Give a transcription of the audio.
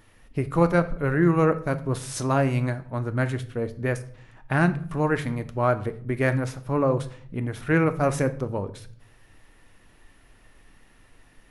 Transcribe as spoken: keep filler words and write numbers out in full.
He caught up a ruler that was lying on the magistrate's desk and, flourishing it wildly, began as follows in a shrill falsetto voice.